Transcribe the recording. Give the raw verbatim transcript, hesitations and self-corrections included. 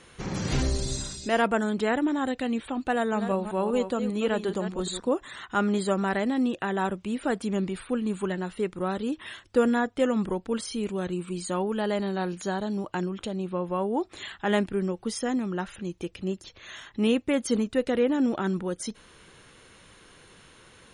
Miaraba andray ary manaraka ny fampalalam-baovao eto amin'ny Radio Don Bosco amin'izao maraina ny alarobia fa dimy ambin'ny folo ny volana febroary taona telo amby roapolo sy roa arivo izao. Lalaina Lalzara no anolotra ny vaovao, Alain Bruno kosa no amin'ny lafiny teknika. Ny pejy ny toekarena no anomboantsika.